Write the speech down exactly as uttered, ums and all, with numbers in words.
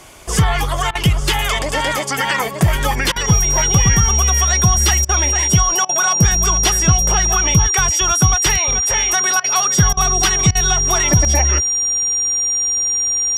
What the fuck they gonna say to me? You don't know what I've been through, pussy, don't play with me. Got shooters on my team. They be like, oh, chill, why would him get left with him?